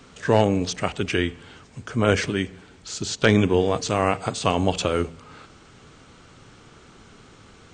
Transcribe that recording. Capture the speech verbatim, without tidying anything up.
strong strategy, commercially sustainable. That's our, that's our motto.